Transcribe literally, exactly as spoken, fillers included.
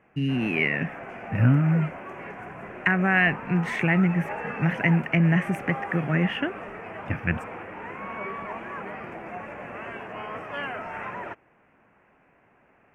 Ja. Aber ein schleimiges, macht ein, ein nasses Bett Geräusche? Ja, wenn's...